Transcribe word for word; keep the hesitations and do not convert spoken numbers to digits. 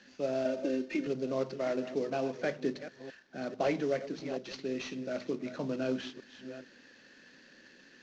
uh, the people in the north of Ireland who are now affected uh, by directives and legislation that will be coming out